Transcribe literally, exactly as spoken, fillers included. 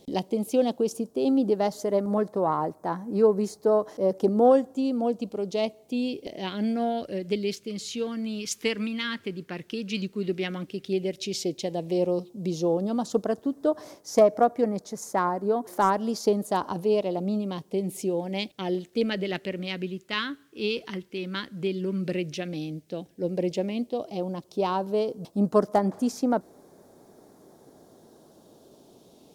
L'attenzione a questi temi deve essere molto alta. Io ho visto eh, che molti, molti progetti eh, hanno eh, delle estensioni sterminate di parcheggi di cui dobbiamo anche chiederci se c'è davvero bisogno, ma soprattutto se è proprio necessario farli senza avere la minima attenzione al tema della permeabilità e al tema dell'ombreggiamento. L'ombreggiamento è una chiave importantissima.